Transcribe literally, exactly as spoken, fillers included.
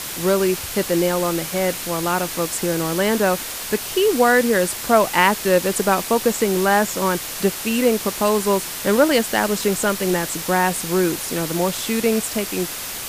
really hit the nail on the head for a lot of folks here in Orlando. The key word here is proactive. It's about focusing less on defeating proposals and really establishing something that's grassroots. You know, the more shootings taking